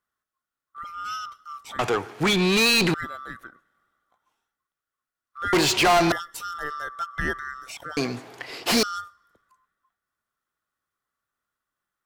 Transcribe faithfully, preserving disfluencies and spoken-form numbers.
Mother, we need. What is John? He